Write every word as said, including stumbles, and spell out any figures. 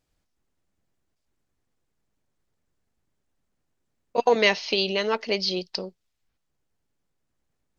Ô, minha filha, não acredito.